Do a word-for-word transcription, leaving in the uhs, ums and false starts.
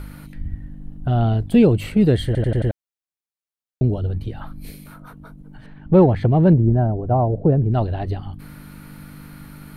呃，最有趣的是中国的问题啊。问我什么问题呢？我到会员频道给大家讲啊。